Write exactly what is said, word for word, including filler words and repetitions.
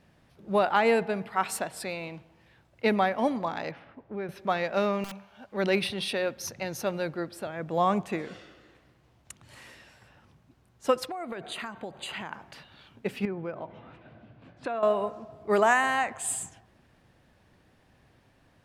what I have been processing in my own life with my own relationships and some of the groups that I belong to. So it's more of a chapel chat, if you will. So relax.